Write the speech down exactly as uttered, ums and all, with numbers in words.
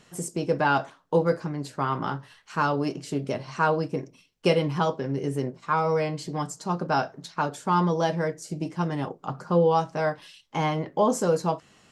to speak about overcoming trauma, how we should get, how we can get in help and is empowering. She wants to talk about how trauma led her to becoming a, a co-author, and also talk